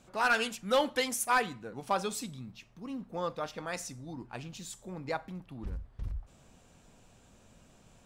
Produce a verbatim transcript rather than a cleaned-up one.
Claramente não tem saída. Vou fazer o seguinte, por enquanto eu acho que é mais seguro a gente esconder a pintura.